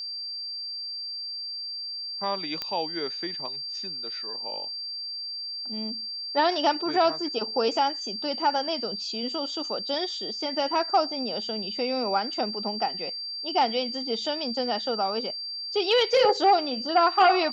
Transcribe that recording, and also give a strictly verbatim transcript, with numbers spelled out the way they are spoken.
他离皓月非常近的时候，嗯，然后你看，不知道对他自己回想起对他的那种情愫是否真实。现在他靠近你的时候，你却拥有完全不同感觉，你感觉你自己生命正在受到威胁。就因为这个时候，你知道皓月